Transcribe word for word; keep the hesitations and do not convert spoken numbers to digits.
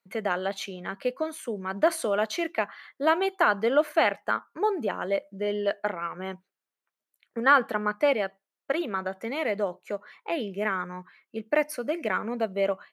dalla Cina, che consuma da sola circa la metà dell'offerta mondiale del rame. Un'altra materia prima da tenere d'occhio è il grano. Il prezzo del grano davvero